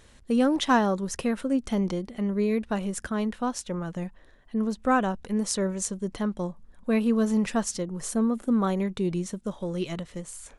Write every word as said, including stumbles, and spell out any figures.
The young child was carefully tended and reared by his kind foster mother, and was brought up in the service of the temple, where he was entrusted with some of the minor duties of the holy edifice.